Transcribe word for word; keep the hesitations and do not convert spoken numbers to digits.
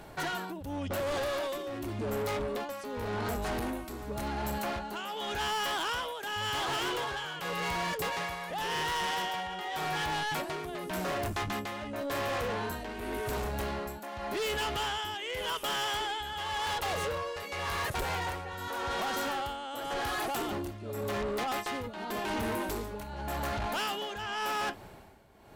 Chakubuyo Ahora, ahora, ahora Inama, inama Ahora